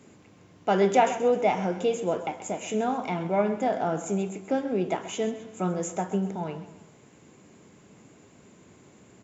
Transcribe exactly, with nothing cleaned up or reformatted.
but the judge ruled that her case was exceptional and warranted a significant reduction from the starting point